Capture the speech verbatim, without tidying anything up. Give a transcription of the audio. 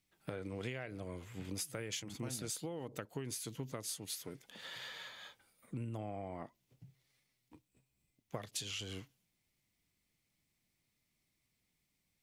ну, реального в настоящем ну, смысле понятно. Слова, такой институт отсутствует. Но партия же